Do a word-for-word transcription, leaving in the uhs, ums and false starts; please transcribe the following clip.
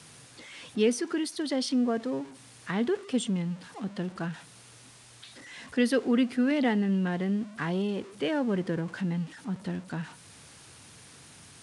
예수 그리스도 자신과도 알도록 해주면 어떨까? 그래서 우리 교회라는 말은 아예 떼어버리도록 하면 어떨까?